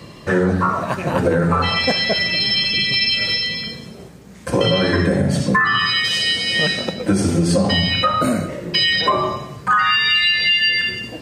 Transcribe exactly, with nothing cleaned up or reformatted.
There. There. Collect all your dance. This is the song.